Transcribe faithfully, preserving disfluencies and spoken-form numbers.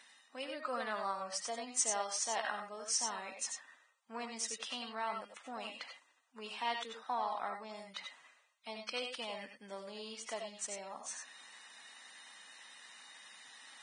We were going along with studding sails set on both sides, when as we came round the point, we had to haul our wind, and take in the lee studding sails.